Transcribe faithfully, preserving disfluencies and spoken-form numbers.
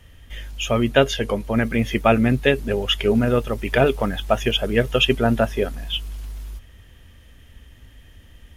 Su hábitat se compone principalmente de bosque húmedo tropical con espacios abiertos y plantaciones.